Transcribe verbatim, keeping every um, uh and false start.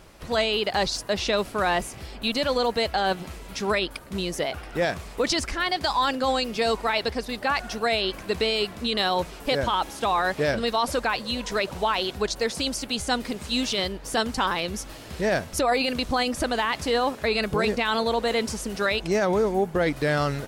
played a, a show for us, you did a little bit of Drake music. Yeah. Which is kind of the ongoing joke, right? Because we've got Drake, the big, you know, hip-hop yeah. star. Yeah. And we've also got you, Drake White, which there seems to be some confusion sometimes. Yeah. So are you going to be playing some of that, too? Are you going to break we, down a little bit into some Drake? Yeah, we'll, we'll break down